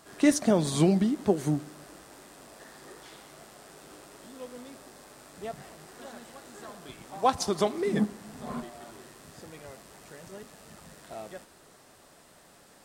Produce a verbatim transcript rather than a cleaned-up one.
Qu'est-ce qu'un zombie pour vous? What's a zombie?